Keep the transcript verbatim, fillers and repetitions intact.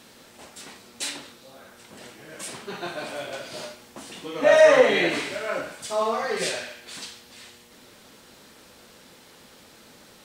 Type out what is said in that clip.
Look at hey! How are you?